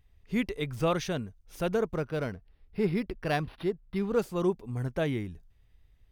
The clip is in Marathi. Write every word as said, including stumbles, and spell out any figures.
हीट एक्झॉर्शन सदर प्रकरण हे हीट क्रॅम्प्सचे तीव्र स्वरूप म्हणता येईल.